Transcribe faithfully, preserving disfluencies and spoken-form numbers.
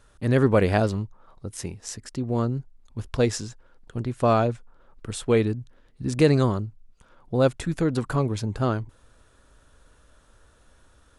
And everybody has them. Let's see, sixty-one with places, twenty-five, persuaded. It is getting on. We'll have two-thirds of Congress in time.